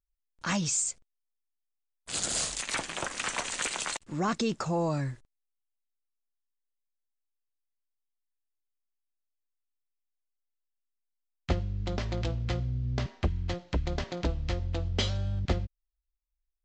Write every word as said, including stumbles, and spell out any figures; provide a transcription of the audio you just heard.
Ice. Rocky core.